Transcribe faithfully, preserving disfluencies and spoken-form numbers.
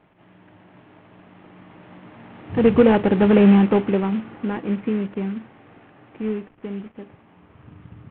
Регулятор давления топлива на Infiniti кью икс семьдесят.